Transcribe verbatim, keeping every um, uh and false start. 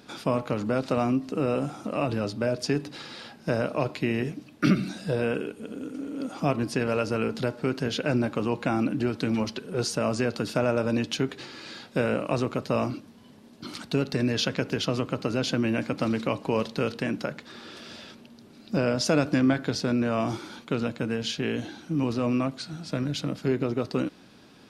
Farkas Bertalandt, alias Bercit, aki harminc évvel ezelőtt repült, és ennek az okán gyűltünk most össze azért, hogy felelevenítsük azokat a történéseket és azokat az eseményeket, amik akkor történtek. Szeretném megköszönni a Közlekedési Múzeumnak, személyesen a főigazgató